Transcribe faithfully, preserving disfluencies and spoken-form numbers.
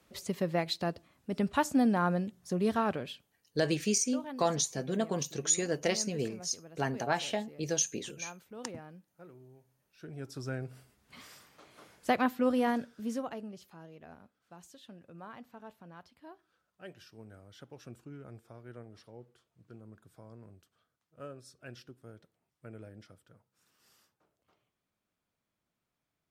Selbsthilfewerkstatt mit dem passenden Namen Solidarisch. L'edifici consta d'una construcció de tres nivells, planta baixa i dos pisos. Hallo, schön hier zu sein. Sag mal, Florian, wieso eigentlich Fahrräder? Warst du schon immer ein Fahrradfanatiker? Eigentlich schon, ja. Ich habe auch schon früh an Fahrrädern geschraubt und bin damit gefahren und das ist ein Stück weit meine Leidenschaft, ja.